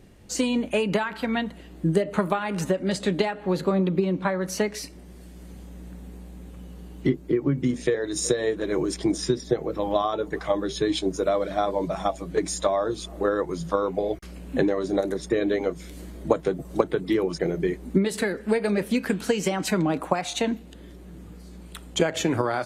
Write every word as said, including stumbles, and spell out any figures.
Seen a document that provides that Mister Depp was going to be in Pirate Six? It, it would be fair to say that it was consistent with a lot of the conversations that I would have on behalf of big stars, where it was verbal and there was an understanding of what the what the deal was going to be. Mister Wiggum, if you could please answer my question. Objection, harassment.